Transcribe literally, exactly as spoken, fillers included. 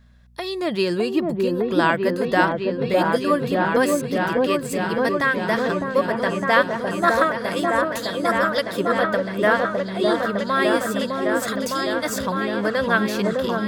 ꯑꯩꯅ ꯔꯦꯜꯋꯦꯒꯤ booking clerk ꯑꯗꯨꯗ ꯕꯦꯡꯒꯂꯣꯔꯒꯤ ꯕꯁꯀꯤ ꯇꯤꯀꯦꯠꯁꯤꯡꯒꯤ ꯃꯇꯥꯡꯗ ꯍꯪꯕ ꯃꯇꯝꯗ ꯃꯍꯥꯛꯅ ꯑꯩꯕꯨ ꯊꯤꯅ ꯉꯥꯡꯂꯛꯈꯤꯕ ꯃꯇꯝꯗ ꯑꯩꯒꯤ ꯃꯥꯏ ꯑꯁꯤ ꯁꯥꯊꯤꯅ ꯁꯥꯎꯅꯤꯡꯕꯅ ꯉꯥꯡꯁꯤꯟꯈꯤ꯫